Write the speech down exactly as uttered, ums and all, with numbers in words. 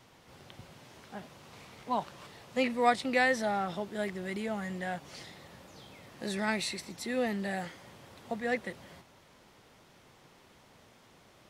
Alright. Well, thank you for watching, guys. Uh, hope you liked the video, and uh, this is Ronnie sixty-two, and uh, hope you liked it.